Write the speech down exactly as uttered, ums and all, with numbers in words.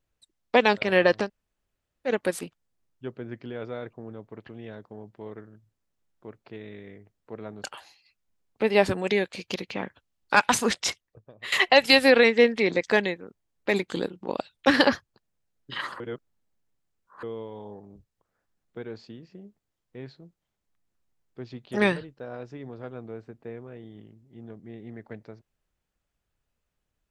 Bueno, aunque no era Ah, tan, pero pues sí. yo pensé que le ibas a dar como una oportunidad, como por, porque, por la nostalgia. Pues ya se murió, ¿qué quiere que haga? Ah, pucha. Es que yo soy re insensible con esas películas bobas. Pero, pero, pero sí, sí, eso. Pues si quieres, Ah, ahorita seguimos hablando de este tema y, y, no, y y me cuentas.